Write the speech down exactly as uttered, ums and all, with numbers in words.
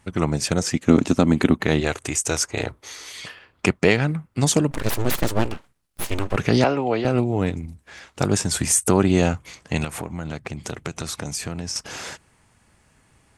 Lo que lo mencionas, sí, creo, yo también creo que hay artistas que, que pegan, no solo porque su música es buena, sino porque hay algo, hay algo en, tal vez en su historia, en la forma en la que interpreta sus canciones,